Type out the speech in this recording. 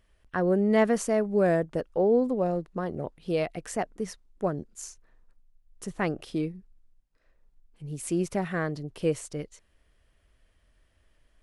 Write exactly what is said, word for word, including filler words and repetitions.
I will never say a word that all the world might not hear, except this once, to thank you." And he seized her hand and kissed it.